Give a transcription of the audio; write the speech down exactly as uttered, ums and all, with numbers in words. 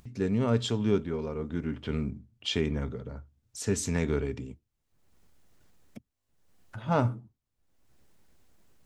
kilitleniyor, açılıyor diyorlar o gürültünün şeyine göre. Sesine göre diyeyim. Ha,